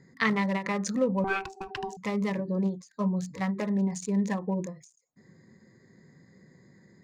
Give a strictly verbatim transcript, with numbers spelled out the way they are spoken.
En agregats globular, cristalls arrodonits o mostrant terminacions agudes.